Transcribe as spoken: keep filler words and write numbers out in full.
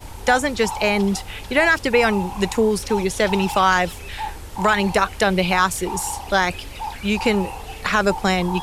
doesn't just end. You don't have to be on the tools till you're seventy-five running duct under houses. Like, you can have a plan. You